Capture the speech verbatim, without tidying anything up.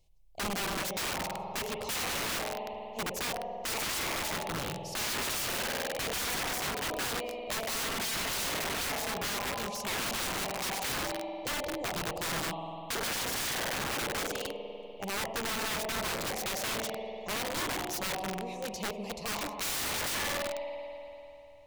And then there's no, if you call it, hey, what's up? That's not for me. So I'm not sure if it's not something like, if I'm not sure if it's actually not what you're saying, if I have a question, then I do want you to call me. But I'm not sure, I'm really busy, and I don't know how to respond to a text message. I don't know, so I can really take my time.